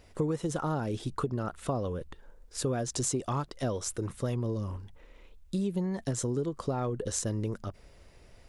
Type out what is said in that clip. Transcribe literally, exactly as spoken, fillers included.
for with his eye he could not follow it, so as to see aught else than flame alone, even as a little cloud ascending up.